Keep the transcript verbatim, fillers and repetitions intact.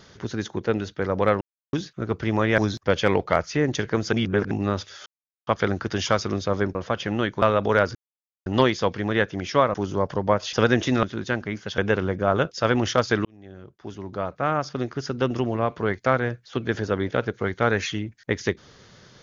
pus să discutăm despre elaborarea unui buz, pentru că primăria buz pe acea locație, încercăm să în așa fel încât în șase luni să avem, îl facem noi, cu elaborează noi sau primăria Timișoara, puzul aprobat și să vedem cine ziceam că există ședere legală, să avem în șase luni puzul gata, astfel încât să dăm drumul la proiectare, studii de fezabilitate, proiectare și execuție.